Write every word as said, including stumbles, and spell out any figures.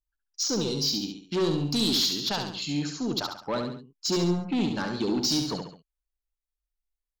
次年起任第十战区副长官兼豫南游击总。